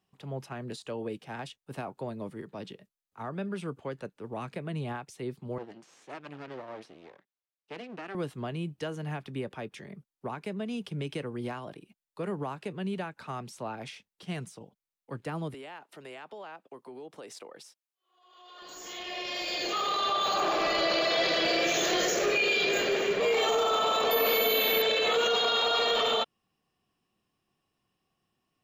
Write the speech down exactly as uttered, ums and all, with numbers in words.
optimal time to stow away cash without going over your budget. Our members report that the Rocket Money app saved more than seven hundred dollars a year. Getting better with money doesn't have to be a pipe dream. Rocket Money can make it a reality. Go to rocketmoney.com slash cancel or download the app from the Apple app or Google Play stores.